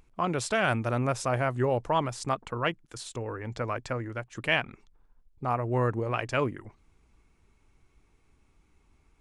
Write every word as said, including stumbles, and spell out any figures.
Understand that unless I have your promise not to write the story until I tell you that you can, not a word will I tell you.